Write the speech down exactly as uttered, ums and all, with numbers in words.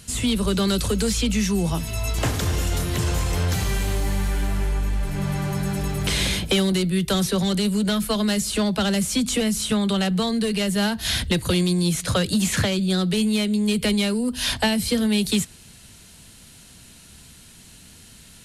Suivre dans notre dossier du jour. Et on débute hein, ce rendez-vous d'information par la situation dans la bande de Gaza. Le Premier ministre israélien Benjamin Netanyahou a affirmé qu'il